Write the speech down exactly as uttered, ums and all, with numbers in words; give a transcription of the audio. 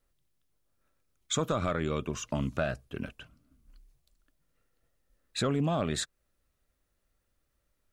Sotaharjoitus on päättynyt. Se oli maalis